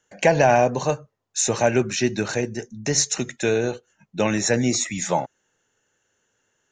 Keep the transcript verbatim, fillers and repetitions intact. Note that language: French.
Calabre sera l'objet de raids destructeurs dans les années suivantes.